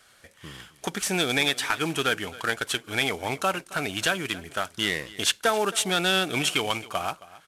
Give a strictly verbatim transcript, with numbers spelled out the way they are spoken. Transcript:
코픽스는 은행의 자금 조달 비용, 그러니까 즉 은행의 원가를 뜻하는 이자율입니다. 예. 식당으로 치면은 음식의 원가,